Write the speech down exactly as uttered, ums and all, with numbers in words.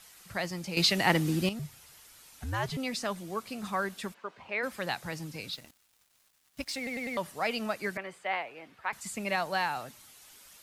presentation at a meeting, imagine yourself working hard to prepare for that presentation. Picture yourself writing what you're going to say and practicing it out loud.